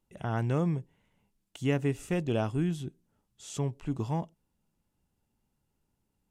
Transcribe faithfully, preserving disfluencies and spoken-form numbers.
à un homme qui avait fait de la ruse son plus grand